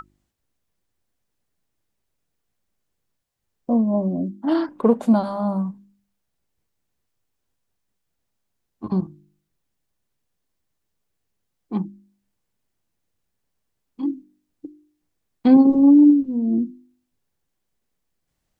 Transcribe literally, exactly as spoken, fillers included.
어, 헉, 그렇구나. 응, 응, 응. 음,